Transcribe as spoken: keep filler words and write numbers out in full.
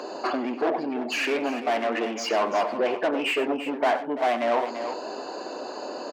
quinze em poucos minutos chega no painel gerencial do AutoDR, também chega com um painel